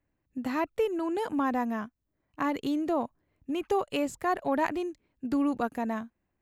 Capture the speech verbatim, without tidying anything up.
ᱫᱷᱟᱹᱨᱛᱤ ᱱᱩᱱᱟᱹᱜ ᱢᱟᱨᱟᱝᱟ ᱟᱨ ᱤᱧ ᱫᱚ ᱱᱤᱛᱚᱜ ᱮᱥᱠᱟᱨ ᱚᱲᱟᱜ ᱨᱤᱧ ᱫᱩᱲᱩᱵ ᱟᱠᱟᱱᱟ ᱾